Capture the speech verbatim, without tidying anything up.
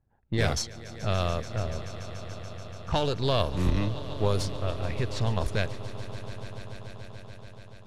Yes. Uh, uh, Call It Love mm-hmm. was a, a hit song off that